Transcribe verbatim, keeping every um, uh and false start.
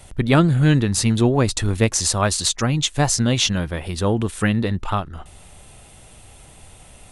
But young Herndon seems always to have exercised a strange fascination over his older friend and partner.